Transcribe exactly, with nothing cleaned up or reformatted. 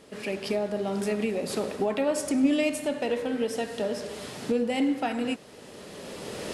trachea, the lungs, everywhere. So whatever stimulates the peripheral receptors will then finally